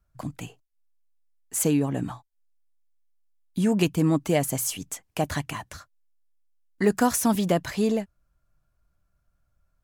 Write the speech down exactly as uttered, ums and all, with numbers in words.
compter. Ses hurlements. Hugh était monté à sa suite, quatre à quatre. Le corps sans vie d'April